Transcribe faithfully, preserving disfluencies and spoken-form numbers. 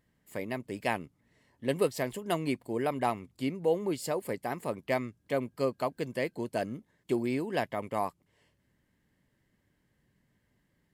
phẩy năm tỷ cành. Lĩnh vực sản xuất nông nghiệp của Lâm Đồng chiếm bốn mươi sáu phẩy tám phần trăm trong cơ cấu kinh tế của tỉnh, chủ yếu là trồng trọt.